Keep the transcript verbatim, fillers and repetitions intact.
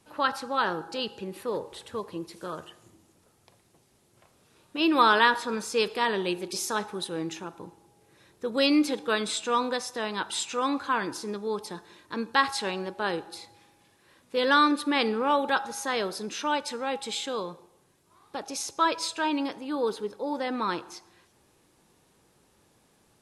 quite a while, deep in thought, talking to God. Meanwhile, out on the Sea of Galilee, the disciples were in trouble. The wind had grown stronger, stirring up strong currents in the water and battering the boat. The alarmed men rolled up the sails and tried to row to shore, but despite straining at the oars with all their might,